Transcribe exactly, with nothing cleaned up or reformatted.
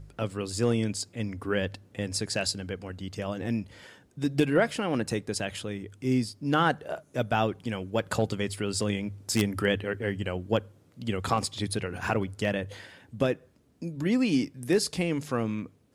of resilience and grit and success in a bit more detail. And, and the, the direction I want to take this actually is not about, you know, what cultivates resiliency and grit or, or you know, what, you know, constitutes it or how do we get it. But really, this came from